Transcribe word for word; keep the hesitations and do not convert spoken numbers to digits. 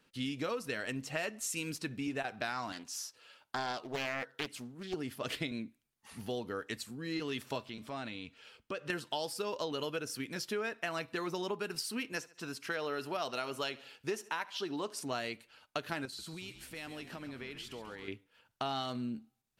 he goes there. And Ted seems to be that balance uh, where it's really fucking vulgar. It's really fucking funny, but there's also a little bit of sweetness to it. And like, there was a little bit of sweetness to this trailer as well, that I was like, this actually looks like a kind of sweet family coming of age story. Um,